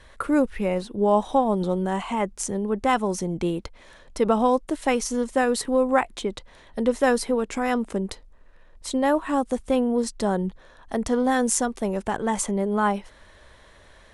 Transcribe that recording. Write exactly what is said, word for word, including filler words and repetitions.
Croupiers wore horns on their heads and were devils indeed, to behold the faces of those who were wretched and of those who were triumphant. To know how the thing was done, and to learn something of that lesson in life.